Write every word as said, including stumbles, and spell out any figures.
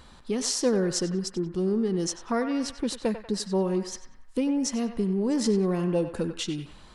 "Yes, sir," said Mister Bloom in his heartiest prospectus voice. "Things have been whizzing around Okochee.